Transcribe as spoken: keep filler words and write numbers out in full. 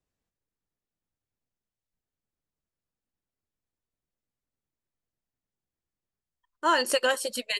Olha, você gosta de ver